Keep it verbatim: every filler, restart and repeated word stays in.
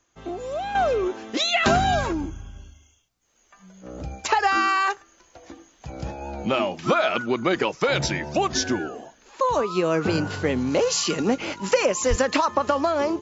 Woo! Yahoo! Ta-da! Now that would make a fancy footstool. For your information, this is a top-of-the-line